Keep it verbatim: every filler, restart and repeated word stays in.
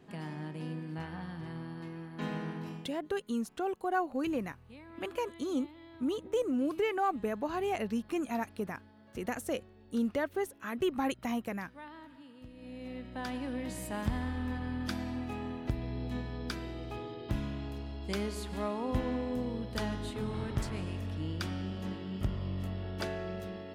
ᱴᱨᱮᱰ ᱫᱚ ᱤᱱᱥᱴᱚᱞ ᱠᱚᱨᱟᱣ ᱦᱩᱭ ᱞᱮᱱᱟ, ᱢᱮᱱᱠᱷᱟᱱ ᱤᱧ ᱢᱤᱫ ᱫᱤᱱ ᱢᱩᱫᱽᱨᱮ ᱱᱚᱣᱟ ᱵᱮᱵᱚᱦᱟᱨ ᱨᱮᱭᱟᱜ ᱨᱤᱠᱟᱹᱧ ᱟᱲᱟᱜ ᱠᱮᱫᱟ ᱪᱮᱫᱟᱜ ᱥᱮ ᱤᱱᱴᱟᱨᱯᱷᱮᱥ ᱟᱹᱰᱤ ᱵᱟᱹᱲᱤᱡ ᱛᱟᱦᱮᱸ ᱠᱟᱱᱟ᱾ This road that you're taking